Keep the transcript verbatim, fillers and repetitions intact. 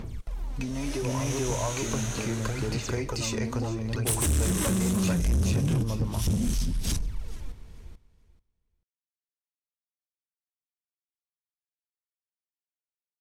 Yeni video Avrupa Türkiye kayıt dışı ekonominin boyutlarından endişe duymalı mı?